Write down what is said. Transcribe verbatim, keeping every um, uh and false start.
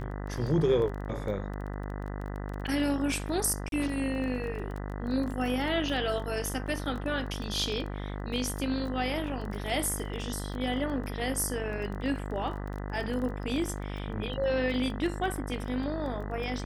tu voudrais refaire? Alors, je pense que mon voyage, alors euh, ça peut être un peu un cliché, mais c'était mon voyage en Grèce. Je suis allée en Grèce euh, deux fois, à deux reprises, et Hmm. euh, les deux fois c'était vraiment un voyage